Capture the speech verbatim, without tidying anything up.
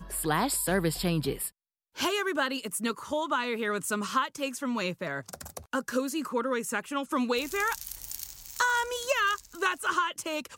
slash service changes. Hey, everybody, it's Nicole Byer here with some hot takes from Wayfair. A cozy corduroy sectional from Wayfair? Um, yeah, that's a hot take,